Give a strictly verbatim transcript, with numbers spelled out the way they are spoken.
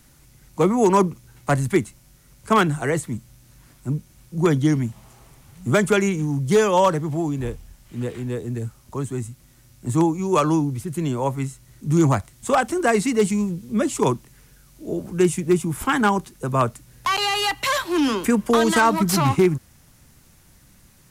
Because we will not participate. Come and arrest me and go and jail me. Eventually, you jail all the people in the in the in the in the constituency, and so you alone will be sitting in your office doing what? So I think that you see they should make sure they should they should find out about people how people behave.